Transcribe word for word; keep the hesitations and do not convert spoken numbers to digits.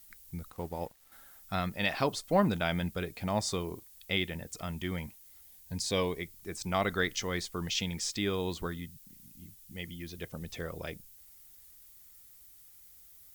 the cobalt, um, and it helps form the diamond, but it can also aid in its undoing. And so it, it's not a great choice for machining steels where you, you maybe use a different material like